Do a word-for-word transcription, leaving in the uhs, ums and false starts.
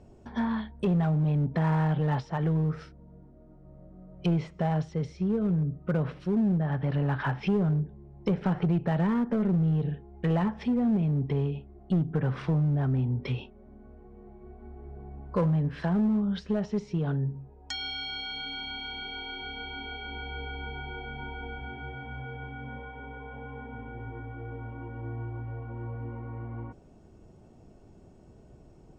en aumentar la salud. Esta sesión profunda de relajación te facilitará dormir plácidamente y profundamente. Comenzamos la sesión.